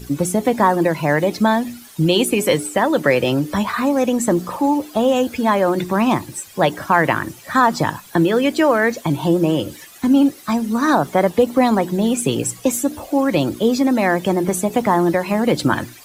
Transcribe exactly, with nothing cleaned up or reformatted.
Pacific Islander Heritage Month, Macy's is celebrating by highlighting some cool A A P I-owned brands like Cardon, Kaja, Amelia George, and Hey Mave. I mean, I love that a big brand like Macy's is supporting Asian American and Pacific Islander Heritage Month.